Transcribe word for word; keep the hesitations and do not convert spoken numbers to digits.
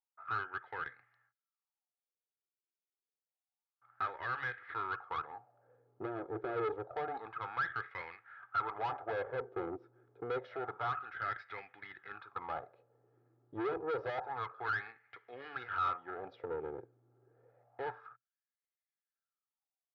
For recording. I'll arm it for recording. Now, if I was recording into a microphone, I would want to wear headphones to make sure the backing tracks don't bleed into the mic. You want the resulting recording to only have your instrument in it. If